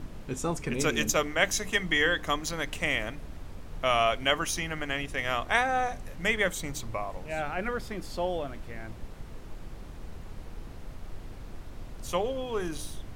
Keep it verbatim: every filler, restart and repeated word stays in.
It sounds Canadian. It's a, it's a Mexican beer. It comes in a can. Uh, never seen them in anything else. Uh, maybe I've seen some bottles. Yeah, I've never seen Sol in a can. Sol is